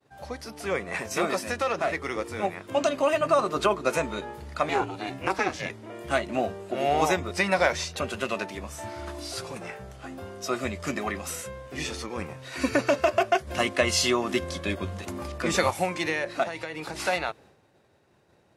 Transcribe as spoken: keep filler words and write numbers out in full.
こいつ強いね。なんか捨てたら出てくるが強いね。本当にこの辺のカードとジョークが全部神なので仲良し。はい、もうここ全部全員仲良し。ちょんちょんちょんちょん出てきます。すごいね。そういう風に組んでおります。勇者すごいね。大会仕様デッキということで、勇者が本気で大会に勝ちたいな。